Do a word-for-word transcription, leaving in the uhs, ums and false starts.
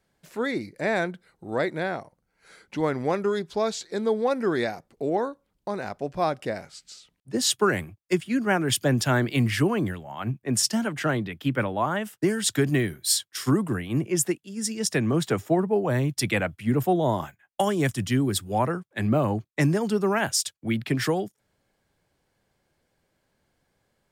free and right now. Join Wondery Plus in the Wondery app or on Apple Podcasts. This spring, if you'd rather spend time enjoying your lawn instead of trying to keep it alive, there's good news. TruGreen is the easiest and most affordable way to get a beautiful lawn. All you have to do is water and mow, and they'll do the rest. Weed control,